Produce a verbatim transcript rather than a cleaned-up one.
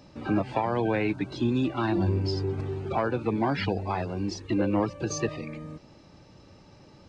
from the faraway Bikini Islands, part of the Marshall Islands in the North Pacific.